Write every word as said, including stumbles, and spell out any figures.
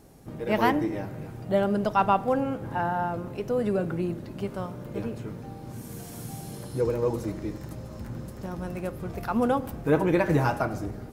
ya kan? Quality, ya, ya. Dalam bentuk apapun um, itu juga greed gitu. Jadi yeah, jawaban yang bagus sih, greed. Jawaban tiga puluh. Kamu dong? Tadi aku mikirnya kejahatan sih.